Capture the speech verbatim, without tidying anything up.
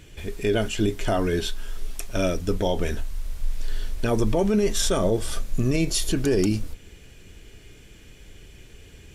it actually carries uh, the bobbin. Now the bobbin itself needs to be